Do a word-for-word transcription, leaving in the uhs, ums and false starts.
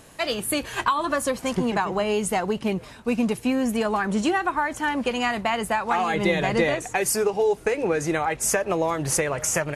See, all of us are thinking about ways that we can we can diffuse the alarm. Did you have a hard time getting out of bed? Is that why oh, you even I did, invented I did. this? I, so the whole thing was, you know, I'd set an alarm to say like seven